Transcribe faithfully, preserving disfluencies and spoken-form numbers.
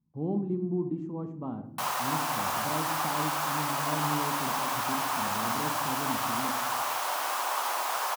home लिंबू dishwash bar brush tight आणि